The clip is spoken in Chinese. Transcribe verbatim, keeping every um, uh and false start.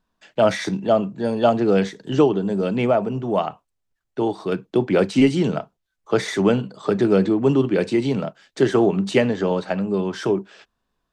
让使让让让这个肉的那个内外温度啊，都和都比较接近了，和室温和这个就温度都比较接近了。这时候我们煎的时候才能够受